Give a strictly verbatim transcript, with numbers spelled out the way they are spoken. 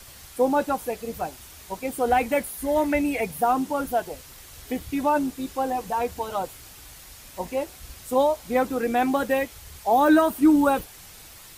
so much of sacrifice. Okay, so like that, so many examples are there. fifty-one people have died for us. Okay, so we have to remember that all of you who have